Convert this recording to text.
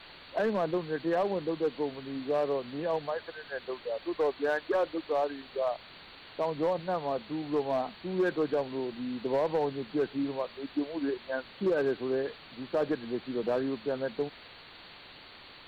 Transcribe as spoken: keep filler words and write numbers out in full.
အဲ့မှာလုပ်နေတရားဝင်လုပ်တဲ့ကုမ္ပဏီကတော့မြေအောင်မိုင်းစနစ်နဲ့လုပ်တာသို့တော်ပြန်ကြလုပ်သားတွေကတောင်ကျောနှံ့မှာတူးပြီးမှတူးတဲ့အတွက်ကြောင့်လို့ဒီတဘာပေါင်းကြီးပြည့်စည်ပြီးမှမြေကျမှုတွေအများကြီးရတယ်ဆိုတော့ဒီစားချက်တွေရှိတော့ဒါတွေကိုပြန်လဲတုံး